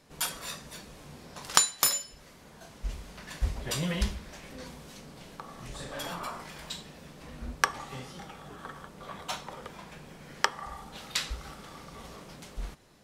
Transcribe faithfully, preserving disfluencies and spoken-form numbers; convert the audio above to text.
J'ai animé. Je sais pas bien.